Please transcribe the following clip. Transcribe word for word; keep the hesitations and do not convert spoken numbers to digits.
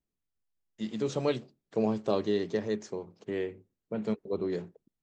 Y, y tú, Samuel, ¿cómo has estado? ¿Qué, qué has hecho? ¿Qué... Cuéntame un poco tu vida.